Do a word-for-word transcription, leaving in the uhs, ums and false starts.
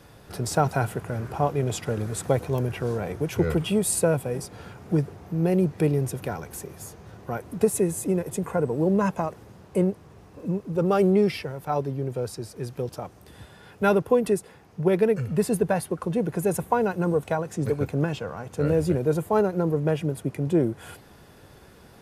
In South Africa and partly in Australia, the Square Kilometre Array, which will yeah. produce surveys with many billions of galaxies, right? This is, you know, it's incredible. We'll map out in the minutiae of how the universe is, is built up. Now, the point is, we're going to, this is the best we can do because there's a finite number of galaxies that we can measure, right? And there's, you know, there's a finite number of measurements we can do.